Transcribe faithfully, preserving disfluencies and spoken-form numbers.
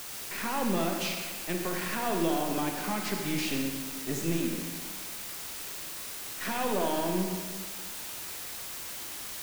how much and for how long my contribution is needed. How long